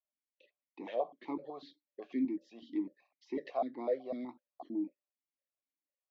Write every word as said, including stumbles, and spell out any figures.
Der Hauptcampus befindet sich in Setagaya-ku.